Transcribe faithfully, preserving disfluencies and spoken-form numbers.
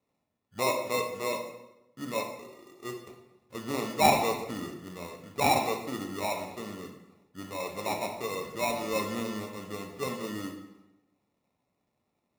But, but, but, you know, it's, again, God does see it, you know, God does see it, God is seeing it, you know, but like I said, God is again, again, simply